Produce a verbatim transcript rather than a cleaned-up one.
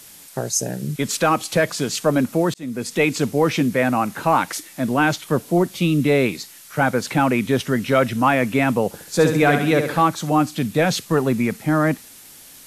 Carson. It stops Texas from enforcing the state's abortion ban on Cox and lasts for fourteen days. Travis County District Judge Maya Gamble says the idea Cox wants to desperately be a parent